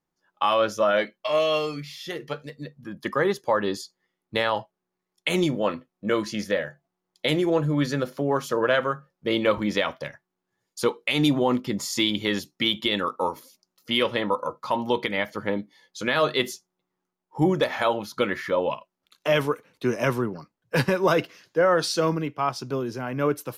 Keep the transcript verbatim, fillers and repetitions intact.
I was like, oh, shit. But the, the greatest part is now anyone knows he's there. Anyone who is in the force or whatever, they know he's out there. So anyone can see his beacon or, or feel him or, or come looking after him. So now it's who the hell is going to show up? Every dude, everyone. Like, there are so many possibilities. And I know it's the